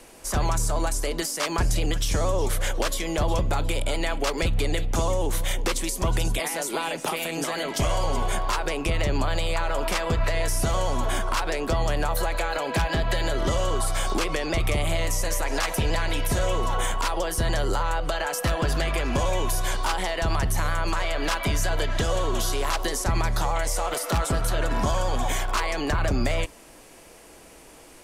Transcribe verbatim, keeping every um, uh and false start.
Sell my soul, I stayed the same, my team the truth. What you know about getting that work, making it poof? Bitch, we smoking gas, a lot of kings in the room. I've been getting money, I don't care what they assume. I've been going off like I don't got nothing to lose. We've been making hits since like nineteen ninety-two. I wasn't alive, but I still was making moves. Ahead of my time, I am not these other dudes. She hopped inside my car and saw the stars, went to the moon. I am not a maid.